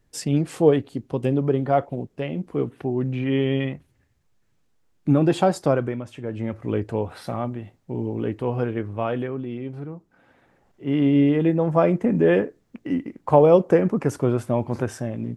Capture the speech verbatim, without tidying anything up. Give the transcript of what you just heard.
Sim, foi que podendo brincar com o tempo, eu pude não deixar a história bem mastigadinha para o leitor, sabe? O leitor ele vai ler o livro e ele não vai entender e- qual é o tempo que as coisas estão acontecendo.